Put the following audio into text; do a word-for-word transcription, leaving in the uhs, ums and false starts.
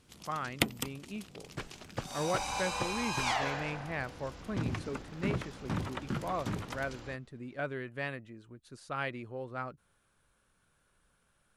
find being equal, or what special reasons they may have for clinging so tenaciously to equality rather than to the other advantages which society holds out